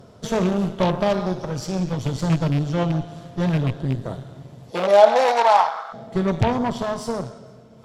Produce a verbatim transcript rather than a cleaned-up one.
Eso es un total de trescientos sesenta millones en el hospital. Y me alegra que lo podemos hacer.